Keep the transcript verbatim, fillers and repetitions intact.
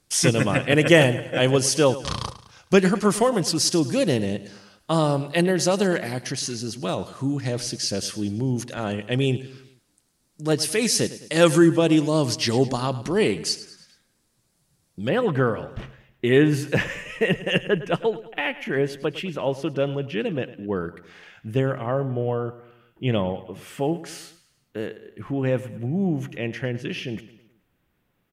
cinema. And again, I was still, but her performance was still good in it. Um, and there's other actresses as well who have successfully moved on. I mean, let's face it, everybody loves Joe Bob Briggs. Mail Girl is an adult actress, but she's also done legitimate work. There are more, you know, folks uh, who have moved and transitioned